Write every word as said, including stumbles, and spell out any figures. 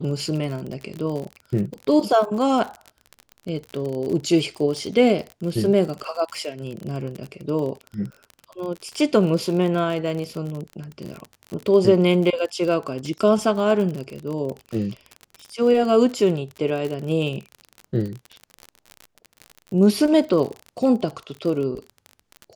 娘なんだけど、うん、お父さんが、えーと、宇宙飛行士で娘が科学者になるんだけど、うん、その父と娘の間にそのなんていうんだろう、当然年齢が違うから時間差があるんだけど、うん、父親が宇宙に行ってる間に、うん、娘とコンタクト取る